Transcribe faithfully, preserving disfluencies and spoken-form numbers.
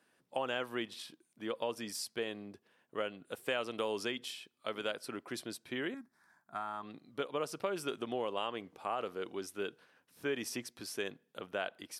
On average, the Aussies spend around one thousand dollars each over that sort of Christmas period. Um, but, but I suppose that the more alarming part of it was that thirty-six percent of that